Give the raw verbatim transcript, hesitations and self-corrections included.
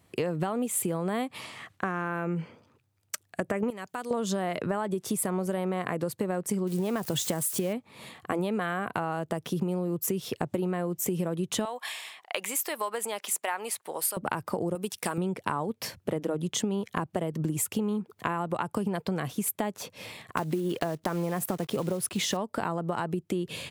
veľmi silné a tak mi napadlo, že veľa detí, samozrejme aj dospievajúcich ľudí, nemá to šťastie a nemá uh, takých milujúcich a príjmajúcich rodičov. Existuje vôbec nejaký správny spôsob, ako urobiť coming out pred rodičmi a pred blízkymi? Alebo ako ich na to nachystať, aby uh, tam nenastal taký obrovský šok? Alebo aby tí